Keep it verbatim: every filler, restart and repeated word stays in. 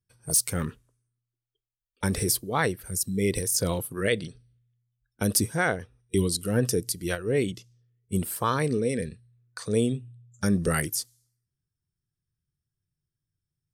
has come, and his wife has made herself ready. And to her it was granted to be arrayed in fine linen, clean and bright.